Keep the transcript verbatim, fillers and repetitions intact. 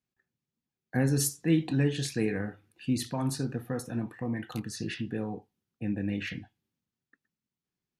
As a state legislator, he sponsored the first unemployment compensation bill in the nation.